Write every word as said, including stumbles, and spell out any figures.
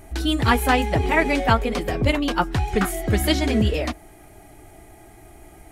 keen eyesight, the peregrine falcon is the epitome of pre- precision in the air.